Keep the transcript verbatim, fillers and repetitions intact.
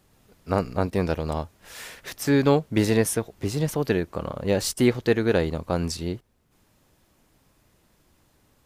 なん、なんて言うんだろうな。普通のビジネス、ビジネスホテルかな、いや、シティホテルぐらいな感じ。